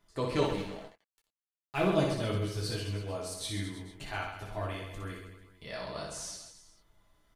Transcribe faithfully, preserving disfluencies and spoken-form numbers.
Go kill people. I would like to know whose decision it was to cap the party at three. Yeah, well, that's